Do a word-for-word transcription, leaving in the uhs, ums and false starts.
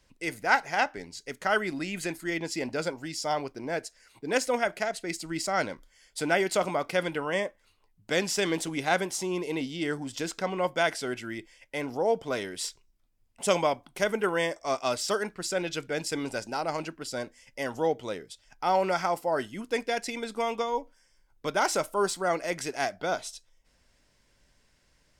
If that happens, if Kyrie leaves in free agency and doesn't re-sign with the Nets, the Nets don't have cap space to re-sign him. So now you're talking about Kevin Durant, Ben Simmons, who we haven't seen in a year, who's just coming off back surgery, and role players. I'm talking about Kevin Durant, a, a certain percentage of Ben Simmons that's not one hundred percent, and role players. I don't know how far you think that team is going to go, but that's a first-round exit at best.